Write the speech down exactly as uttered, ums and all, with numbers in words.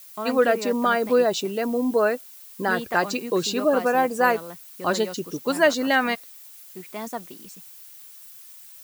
बॉलिवूडाची मायभूंय आशिल्ले मुंबय नाटकाची अशी भरभराट जायत अशें चिंतूंकच नाशिल्लें हांवें.